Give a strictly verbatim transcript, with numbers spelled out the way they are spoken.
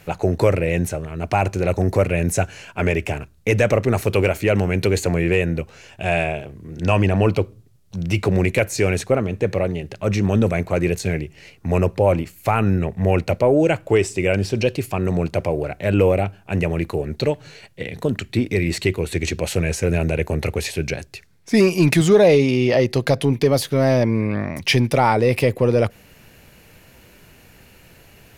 la concorrenza, una parte della concorrenza americana, ed è proprio una fotografia al momento che stiamo vivendo, eh, nomina molto di comunicazione sicuramente, però niente, oggi il mondo va in quella direzione lì, i monopoli fanno molta paura, questi grandi soggetti fanno molta paura, e allora andiamoli contro, eh, con tutti i rischi e i costi che ci possono essere nell'andare contro questi soggetti. Sì, in chiusura hai, hai toccato un tema secondo me mh, centrale, che è quello della